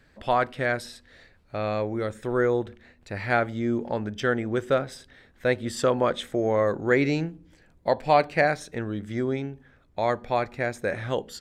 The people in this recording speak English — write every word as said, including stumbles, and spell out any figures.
podcasts. Uh, we are thrilled to have you on the journey with us. Thank you so much for rating our podcast and reviewing our podcast. That helps